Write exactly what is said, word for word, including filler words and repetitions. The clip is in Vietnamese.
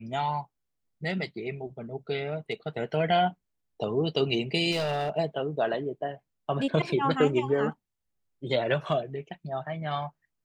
nho. Nếu mà chị em một mình ok á, thì có thể tới đó thử thử nghiệm cái ờ, ê, thử gọi là gì ta, không phải Đi thử cắt nghiệm nho cái thử hái nghiệm nho vô. hả? Dạ đúng rồi, đi cắt nho hái nho.